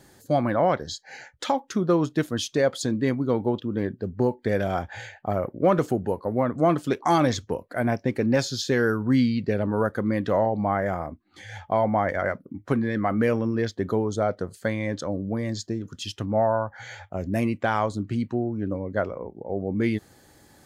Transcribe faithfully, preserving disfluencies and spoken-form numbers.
performing artist. Talk to those different steps, and then we're going to go through the, the book that, uh, a wonderful book, a wonderfully honest book, and I think a necessary read that I'm going to recommend to all my, uh, all my, uh, putting it in my mailing list that goes out to fans on Wednesday, which is tomorrow, uh, ninety thousand people, you know, I got uh, over a million